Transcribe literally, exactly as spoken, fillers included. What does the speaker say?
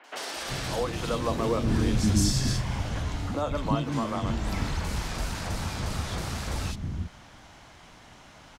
I want you to level up my weaponry. No, never mind, I'm not that man.